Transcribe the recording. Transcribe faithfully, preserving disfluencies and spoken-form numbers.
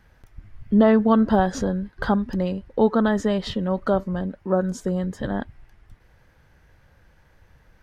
No one person, company, organization or government runs the Internet.